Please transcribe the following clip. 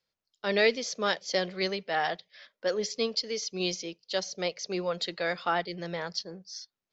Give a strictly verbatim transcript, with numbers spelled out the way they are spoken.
I know this might sound really bad, but listening to this music just makes me want to go hide in the mountains.